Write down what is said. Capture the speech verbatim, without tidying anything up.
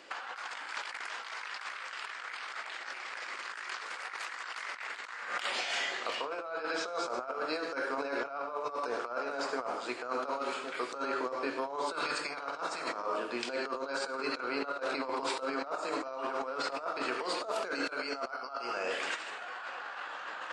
A povedali, když jsem se narodil, tak on jak hrával na té klarinet s těma muzikantama, když mě to tady chlapí, on se vždycky hrál na cymbál, že když někdo donesel litr vína, tak jim ho postavil na cymbál, že moje sa napíš, že postavte litr vína na klarinet.